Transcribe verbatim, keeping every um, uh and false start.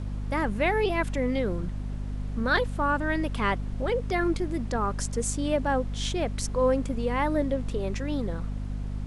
That very afternoon, my father and the cat went down to the docks to see about ships going to the island of Tangerina.